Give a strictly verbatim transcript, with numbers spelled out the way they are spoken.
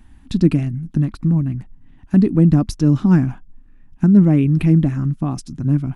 it again the next morning, and it went up still higher, and the rain came down faster than ever.